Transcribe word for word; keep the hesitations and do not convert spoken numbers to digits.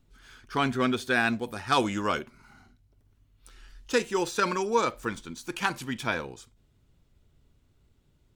trying to understand what the hell you wrote. Take your seminal work, for instance, The Canterbury Tales.